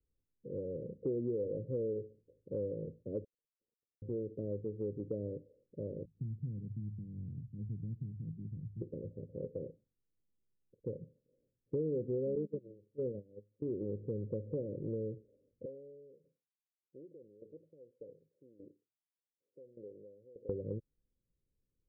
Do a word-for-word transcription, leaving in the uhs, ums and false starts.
呃过夜，然后呃白就到这些比较呃清澈的地方，而且比较清澈的地方去打扫活动。对，所以我觉得如果你未来是五天的话呢，呃，如果你不太想去森林啊或者玩